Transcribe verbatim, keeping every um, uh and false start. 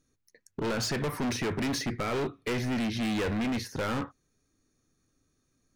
La seva funció principal és dirigir i administrar